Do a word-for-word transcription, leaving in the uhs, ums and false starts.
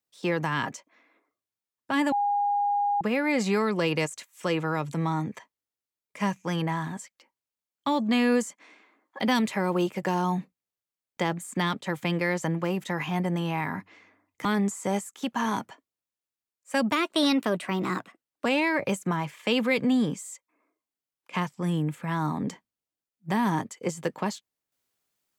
hear that. By the way, where is your latest flavor of the month? Kathleen asked. Old news. I dumped her a week ago. Deb snapped her fingers and waved her hand in the air. Come on, sis, keep up. So back the info train up. Where is my favorite niece? Kathleen frowned. That is the question.